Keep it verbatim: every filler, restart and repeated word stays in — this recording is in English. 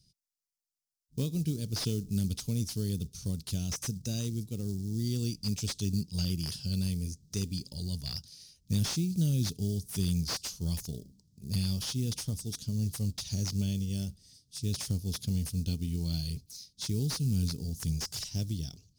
Welcome to episode number twenty-three of the podcast. Today we've got a really interesting lady. Her name is Debbie Oliver. Now she knows all things truffle. Now she has truffles coming from Tasmania. She has truffles coming from W A. She also knows all things caviar.